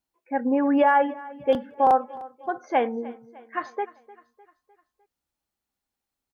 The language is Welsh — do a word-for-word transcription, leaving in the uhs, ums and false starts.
Cernywiau, geiffordd, pontsenni, castell